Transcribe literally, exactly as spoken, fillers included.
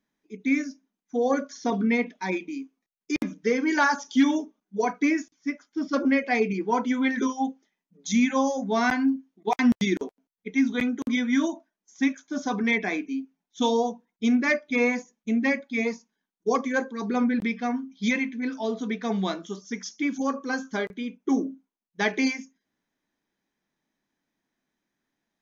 It is fourth subnet I D. If they will ask you what is sixth subnet I D, what you will do? zero one one zero. It is going to give you sixth subnet I D. So in that case, in that case, what your problem will become? Here it will also become one. So sixty-four plus thirty-two, that is